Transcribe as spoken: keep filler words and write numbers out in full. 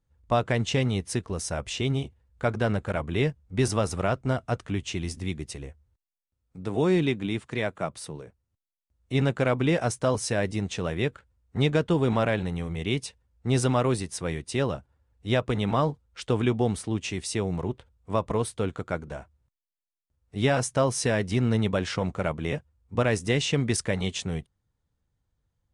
По окончании цикла сообщений, когда на корабле безвозвратно отключились двигатели. Двое легли в криокапсулы. И на корабле остался один человек, не готовый морально не умереть, не заморозить свое тело. Я понимал, что в любом случае все умрут, вопрос только когда. Я остался один на небольшом корабле, бороздящем бесконечную